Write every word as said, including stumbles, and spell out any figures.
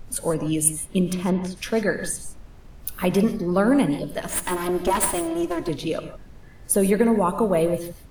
or these intense triggers. I didn't learn any of this, and I'm guessing neither did you. So you're going to walk away with